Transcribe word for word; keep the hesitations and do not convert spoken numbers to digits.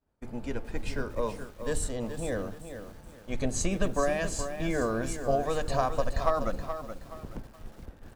You can get a picture of this in here. You can see the brass ears over the top of the carbon.